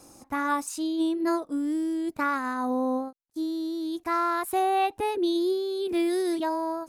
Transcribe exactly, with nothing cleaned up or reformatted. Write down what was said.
私の歌を聞かせてみるよ。